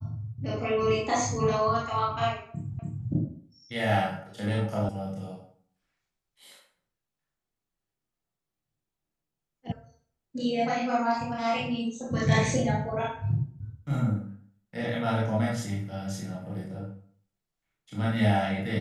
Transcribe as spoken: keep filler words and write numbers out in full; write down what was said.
Nggak perlu lintas pulau atau apa gitu. Ya, kecuali yang kalau tuh. Iya, Pak, informasi menarik nih seputar Singapura. Hmm. Eh, emang rekomen sih ke Singapura itu. Cuman ya itu ya.